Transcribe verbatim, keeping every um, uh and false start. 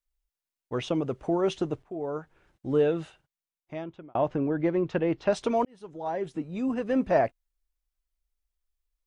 where some of the poorest of the poor live hand to mouth, and we're giving today testimonies of lives that you have impacted.